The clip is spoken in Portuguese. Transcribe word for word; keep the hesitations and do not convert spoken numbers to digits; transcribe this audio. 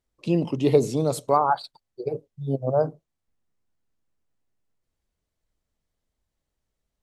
químico de resinas plásticas, de resina, né?